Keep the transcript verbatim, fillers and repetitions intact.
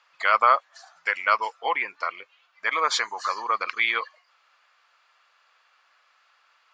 ubicada del lado oriental de la desembocadura del río